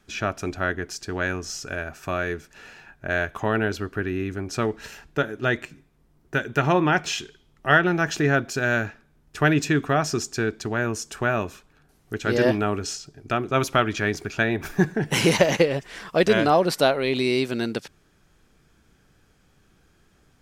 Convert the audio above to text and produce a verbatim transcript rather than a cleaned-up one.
shots on targets to Wales uh, five. Uh, corners were pretty even. So, the, like, the the whole match, Ireland actually had uh, twenty-two crosses to, to Wales twelve, which I yeah. didn't notice. That, that was probably James McLean. yeah, yeah, I didn't uh, notice that really even in the